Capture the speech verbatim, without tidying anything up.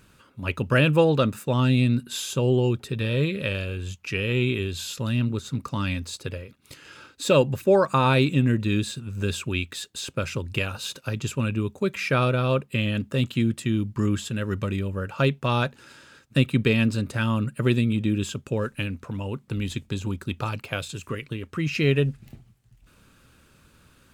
Michael Brandvold. I'm flying solo today as Jay is slammed with some clients today. So before I introduce this week's special guest, I just want to do a quick shout out and thank you to Bruce and everybody over at Hypebot. Thank you, Bands in Town. Everything you do to support and promote the Music Biz Weekly podcast is greatly appreciated.